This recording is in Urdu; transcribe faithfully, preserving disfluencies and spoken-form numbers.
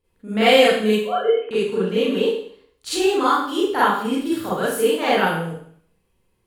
میں اپنے کالج کے کھلنے میں چھ ماہ کی تاخیر کی خبر سے حیران ہوں۔